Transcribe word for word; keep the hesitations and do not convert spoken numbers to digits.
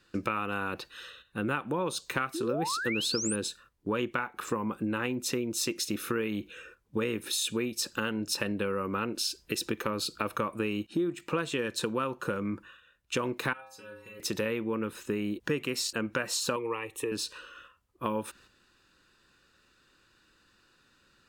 Barnard. And that was Carter Lewis and the Southerners way back from nineteen sixty-three with Sweet and Tender Romance. It's because I've got the huge pleasure to welcome John Carter here today, one of the biggest and best songwriters of